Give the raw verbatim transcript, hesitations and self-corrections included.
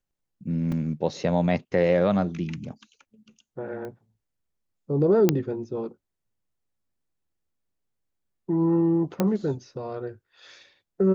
Mm, possiamo mettere Ronaldinho. Eh, secondo me è un difensore. Mm, fammi pensare.